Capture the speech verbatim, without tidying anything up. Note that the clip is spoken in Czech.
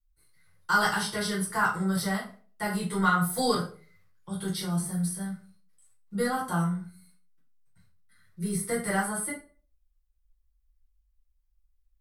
Ale až ta ženská umře, tak ji tu mám furt. Otočila jsem se. Byla tam. Vy jste teda zase